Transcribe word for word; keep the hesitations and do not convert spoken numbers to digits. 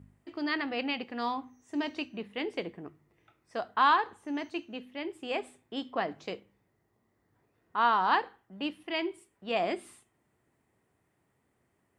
இதுக்கு தான் நம்ம என்ன எடுக்கணும் சிமெட்ரிக் டிஃபரன்ஸ் எடுக்கணும் so R symmetric difference S equal to R difference S